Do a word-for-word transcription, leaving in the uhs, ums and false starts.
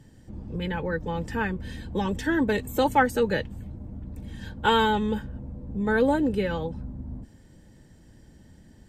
may not work long time, long term, but so far so good. Um, Merlon Gill.